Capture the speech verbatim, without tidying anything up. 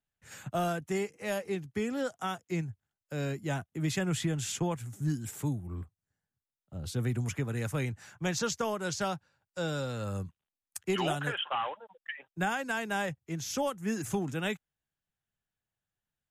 Uh, det er et billede af en, uh, ja, hvis jeg nu siger en sort-hvid fugl, uh, så ved du måske, hvad det er for en. Men så står der så uh, et eller andet... Ravne, okay. Nej, nej, nej. En sort-hvid fugl, den er ikke...